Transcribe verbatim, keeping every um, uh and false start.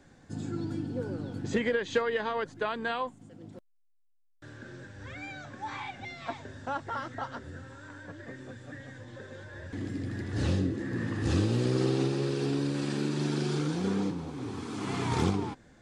Is he gonna show you how it's done now?